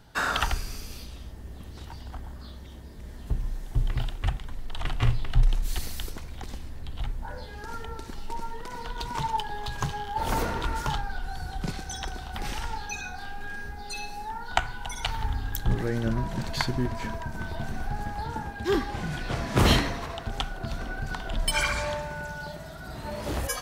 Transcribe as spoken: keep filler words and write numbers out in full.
Reyna'nın etkisi büyük.